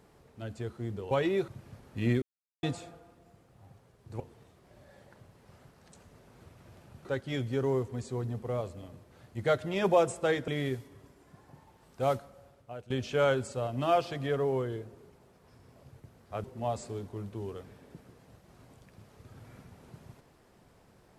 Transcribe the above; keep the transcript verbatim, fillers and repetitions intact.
на тех идолов своих и таких героев мы сегодня празднуем. И как небо отстоит ли, так отличаются наши герои от массовой культуры.